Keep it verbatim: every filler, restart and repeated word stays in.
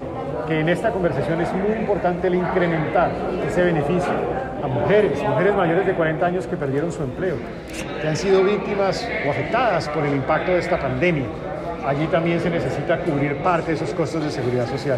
Que en esta conversación es muy importante el incrementar ese beneficio a mujeres, mujeres mayores de cuarenta años que perdieron su empleo, que han sido víctimas o afectadas por el impacto de esta pandemia. Allí también se necesita cubrir parte de esos costos de seguridad social.